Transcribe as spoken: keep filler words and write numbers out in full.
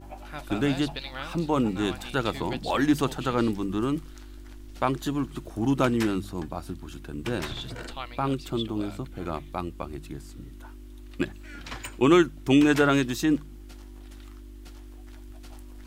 근데 이제 한번 이제 찾아가서 멀리서 찾아가는 분들은 빵집을 고루 다니면서 맛을 보실 텐데 빵천동에서 배가 빵빵해지겠습니다. 네, 오늘 동네 자랑해 주신